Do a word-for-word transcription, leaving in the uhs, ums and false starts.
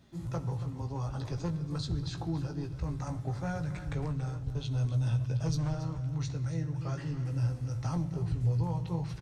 نتبعوا في الموضوع على كثب مسؤولية شكون هذه نتعمقوا فيها، لكن كوننا لجنة منها أزمة مجتمعين وقاعدين منها نتعمقوا في الموضوع.